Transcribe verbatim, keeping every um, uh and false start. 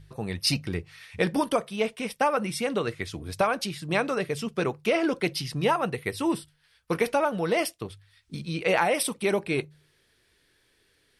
con el chicle. El punto aquí es que estaban diciendo de Jesús, estaban chismeando de Jesús, pero ¿qué es lo que chismeaban de Jesús? Porque estaban molestos. Y, y a eso quiero que